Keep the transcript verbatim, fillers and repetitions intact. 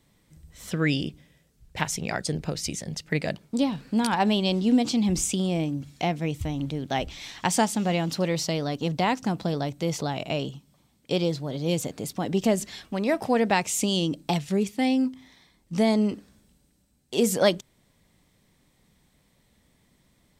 three passing yards in the postseason. It's pretty good. Yeah. No, I mean, and you mentioned him seeing everything, dude. Like, I saw somebody on Twitter say, like, if Dak's going to play like this, like, hey, it is what it is at this point. Because when you're a quarterback seeing everything, then is, like,